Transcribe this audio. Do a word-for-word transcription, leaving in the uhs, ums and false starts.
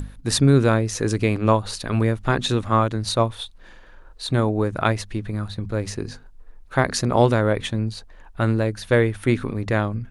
The smooth ice is again lost, and we have patches of hard and soft snow with ice peeping out in places, cracks in all directions, and legs very frequently down.